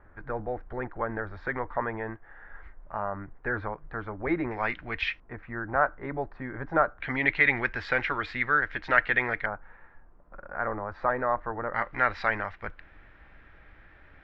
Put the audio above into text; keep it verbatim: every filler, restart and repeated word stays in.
They'll both blink when there's a signal coming in. Um, there's a there's a waiting light, which if you're not able to, if it's not communicating with the central receiver, if it's not getting like a, I don't know, a sign off or whatever, not a sign off, but